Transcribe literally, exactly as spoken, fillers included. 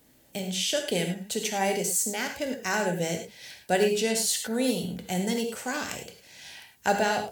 and shook him to try to snap him out of it, but he just screamed, and then he cried. About